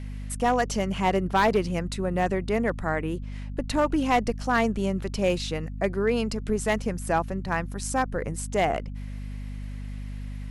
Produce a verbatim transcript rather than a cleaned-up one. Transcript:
Skeleton had invited him to another dinner party, but Toby had declined the invitation, agreeing to present himself in time for supper instead.